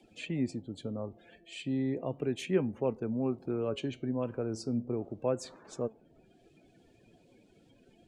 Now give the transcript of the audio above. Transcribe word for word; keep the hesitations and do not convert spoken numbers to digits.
și instituțional. Și apreciem foarte mult acești primari care sunt preocupați să